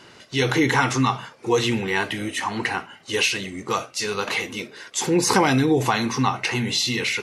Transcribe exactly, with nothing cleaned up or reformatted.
也可以看出呢，国际泳联对于全国产也是有一个极大的肯定。从侧面能够反映出呢，陈芋汐也是